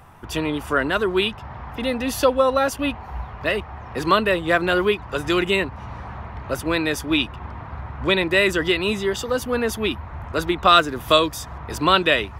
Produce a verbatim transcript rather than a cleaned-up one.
Opportunity for another week. If you didn't do so well last week, hey, it's Monday. You have another week. Let's do it again. Let's win this week. Winning days are getting easier, so let's win this week. Let's be positive, folks. It's Monday.